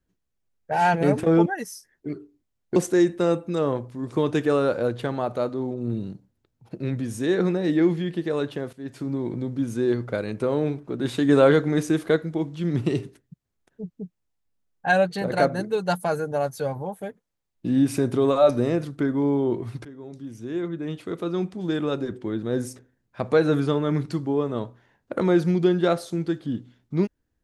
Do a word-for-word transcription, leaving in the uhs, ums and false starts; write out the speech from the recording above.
Caramba, Então eu como é isso? não gostei tanto, não, por conta que ela, ela tinha matado um, um bezerro, né? E eu vi o que, que ela tinha feito no, no bezerro, cara. Então, quando eu cheguei lá, eu já comecei a ficar com um pouco de medo. Aí ela tinha entrado Acabei... dentro da fazenda lá do seu avô, foi? Isso, entrou lá dentro, pegou, pegou um bezerro e daí a gente foi fazer um puleiro lá depois. Mas, rapaz, a visão não é muito boa, não. Cara, mas mudando de assunto aqui.